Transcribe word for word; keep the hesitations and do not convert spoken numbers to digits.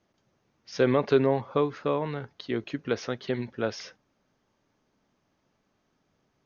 C'est maintenant Hawthorn qui occupe la cinquième place.